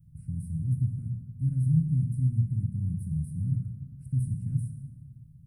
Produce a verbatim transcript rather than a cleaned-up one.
воздуха и размытые тени той троицы восьмерок, что сейчас